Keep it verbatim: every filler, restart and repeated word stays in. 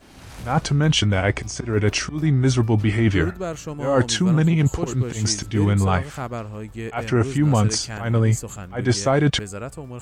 Not to mention that I consider it a truly miserable behavior. There are too many important things to do in life. After a few months, finally, I decided to